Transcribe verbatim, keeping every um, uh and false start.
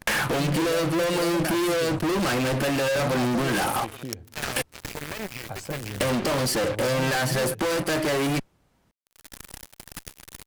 Un kilo de plomo y un kilo de pluma y no hay perdedera por ningún lado. Entonces, en las respuestas que dije